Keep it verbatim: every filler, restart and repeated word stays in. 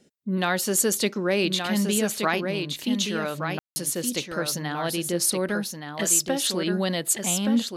Narcissistic rage narcissistic can be a frightening feature of narcissistic personality disorder, especially when it's aimed